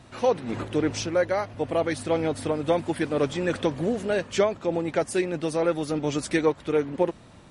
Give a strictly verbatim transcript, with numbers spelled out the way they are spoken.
Chodnik, który przylega po prawej stronie od strony domków jednorodzinnych, to główny ciąg komunikacyjny do Zalewu Zęborzeckiego, który